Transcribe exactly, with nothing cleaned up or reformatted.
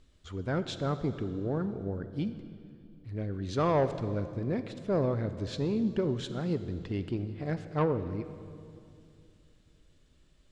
without stopping to warm or eat, and I resolved to let the next fellow have the same dose I had been taking half hourly.